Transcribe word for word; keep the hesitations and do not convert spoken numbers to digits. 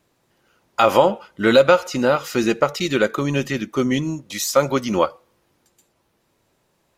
Avant, le Labarthinard faisait partie de la communauté de communes du Saint-Gaudinois.